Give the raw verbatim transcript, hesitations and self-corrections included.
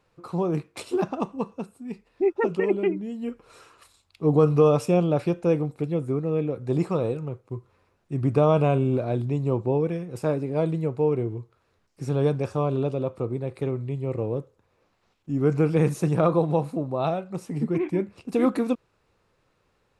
como de esclavos, así, a todos los niños. O cuando hacían la fiesta de cumpleaños de uno de los, del hijo de Hermes, pues. Invitaban al, al niño pobre, o sea, llegaba el niño pobre, pues, que se le habían dejado en la lata las propinas, que era un niño robot. Y Bender les enseñaba cómo fumar, no sé qué cuestión. De hecho, había un capítulo